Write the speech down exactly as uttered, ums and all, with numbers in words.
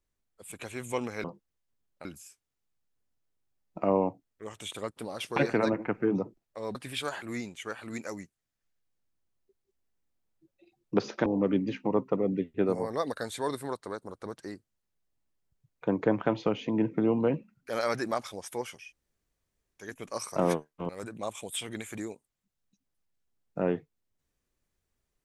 في كافيه في فالم هيلز. اه، رحت اشتغلت معاه شويه فاكر انا هناك. الكافيه ده. اه بقيت فيه شويه حلوين، شويه حلوين قوي. بس كان ما بيديش مرتب قد كده ما هو برضه. لا، ما كانش برضه في مرتبات. مرتبات ايه؟ كان كام؟ خمسة وعشرين جنيه في اليوم باين. انا بادئ معاه ب خمستاشر. انت جيت متاخر. اه. انا بادئ معاه ب خمستاشر جنيه في اليوم. ايوه.